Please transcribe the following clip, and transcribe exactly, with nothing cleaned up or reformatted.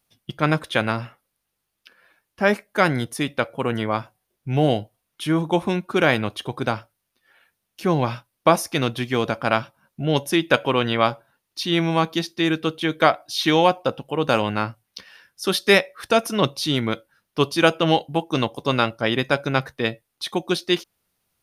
行かなくちゃな。体育館に着いた頃には、もうじゅうごふんくらいの遅刻だ。今日はバスケの授業だから、もう着いた頃には、チーム分けしている途中かし終わったところだろうな。そしてふたつのチーム、どちらとも僕のことなんか入れたくなくて遅刻してき